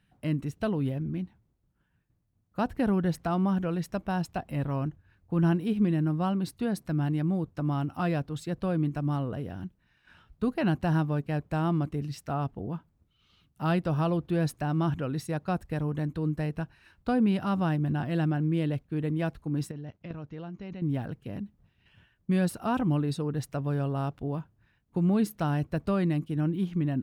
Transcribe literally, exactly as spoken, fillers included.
entistä lujemmin. Katkeruudesta on mahdollista päästä eroon, kunhan ihminen on valmis työstämään ja muuttamaan ajatus- ja toimintamallejaan. Tukena tähän voi käyttää ammatillista apua. Aito halu työstää mahdollisia katkeruuden tunteita toimii avaimena elämän mielekkyyden jatkumiselle erotilanteiden jälkeen. Myös armollisuudesta voi olla apua, kun muistaa, että toinenkin on ihminen